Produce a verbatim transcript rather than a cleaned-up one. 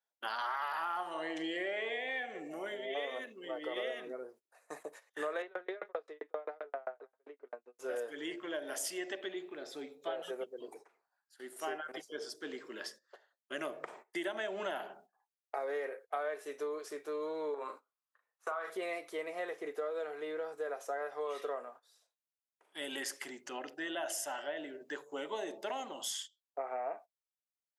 Ah, muy bien, muy bien, muy acuerdo, bien. No leí los libros, pero sí todas las, las, las películas. Entonces... Las películas, las siete películas, soy fanático. Soy fanático sí, de esas películas. Bueno, tírame una. A ver, a ver, si tú, si tú sabes quién, quién es el escritor de los libros de la saga de Juego de Tronos. El escritor de la saga de libros de Juego de Tronos. Ajá.